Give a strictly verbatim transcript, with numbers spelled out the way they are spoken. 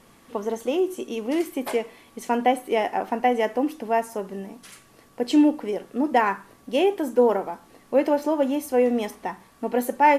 Повзрослеете и вырастете из фантазии, фантазии о том, что вы особенные. Почему квир? Ну да, гей — это здорово, у этого слова есть свое место, но просыпаясь